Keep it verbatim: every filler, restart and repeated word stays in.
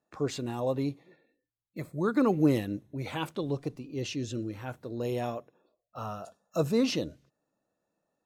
personality. If we're going to win, we have to look at the issues and we have to lay out uh, a vision.